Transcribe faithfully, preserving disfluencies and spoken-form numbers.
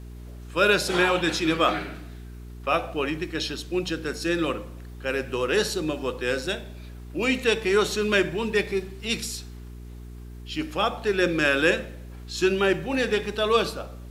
fără să mă iau de cineva, fac politică și spun cetățenilor care doresc să mă voteze, uite că eu sunt mai bun decât X și faptele mele sunt mai bune decât al ăsta.